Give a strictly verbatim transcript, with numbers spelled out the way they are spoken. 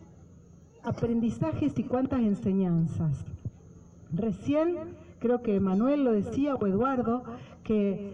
Aprendizajes y cuántas enseñanzas. Recién, creo que Manuel lo decía, o Eduardo, que